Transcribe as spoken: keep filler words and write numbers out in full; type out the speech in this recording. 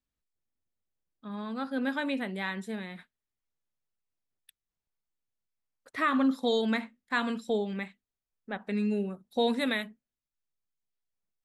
อ๋อก็คือไม่ค่อยมีสัญญาณใช่ไหมทางมันโค้งไหมทางมันโค้งไหมแบบเป็นงูโค้งใช่ไหม